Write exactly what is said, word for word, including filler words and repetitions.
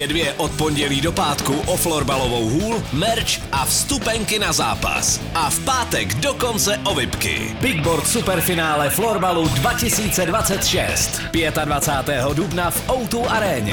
Dvě od pondělí do pátku o florbalovou hůl, merch a vstupenky na zápas. A v pátek dokonce o vipky. Bigboard superfinále florbalu dva tisíce dvacet šest. dvacátého pátého dubna v ó dva aréně.